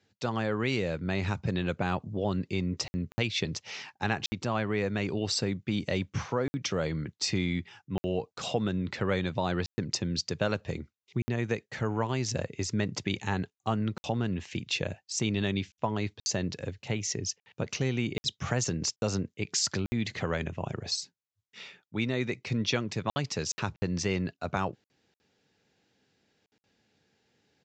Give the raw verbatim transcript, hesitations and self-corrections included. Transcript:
diarrhea may happen in about one in ten patients. And actually, diarrhea may also be a prodrome to more common coronavirus symptoms developing. We know that coryza is meant to be an uncommon feature seen in only five percent of cases, but clearly its presence doesn't exclude coronavirus. We know that conjunctivitis happens in about